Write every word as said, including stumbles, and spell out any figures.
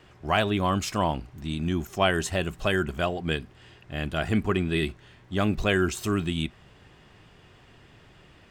Riley Armstrong, the new Flyers head of player development, and uh, him putting the young players through the